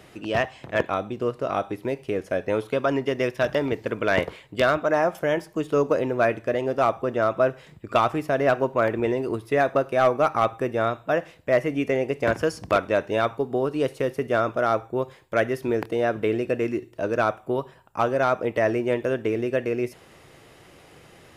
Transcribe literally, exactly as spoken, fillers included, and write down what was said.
किया है एंड आप भी दोस्तों आप इसमें खेल सकते हैं। उसके बाद नीचे देख सकते हैं मित्र बुलाएं, जहाँ पर आया फ्रेंड्स कुछ लोगों को इनवाइट करेंगे तो आपको जहाँ पर काफ़ी सारे आपको पॉइंट मिलेंगे, उससे आपका क्या होगा, आपके जहाँ पर पैसे जीतने के चांसेस बढ़ जाते हैं। आपको बहुत ही अच्छे अच्छे जहाँ पर आपको प्राइजेस मिलते हैं। आप डेली का डेली अगर आपको अगर आप इंटेलिजेंट है तो डेली का डेली